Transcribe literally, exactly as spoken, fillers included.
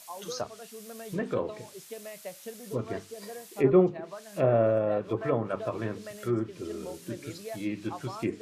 tout ça. D'accord, ok. Ok. Et donc, euh, donc là, on a parlé un petit peu de, de tout ce qui est, de tout ce qui est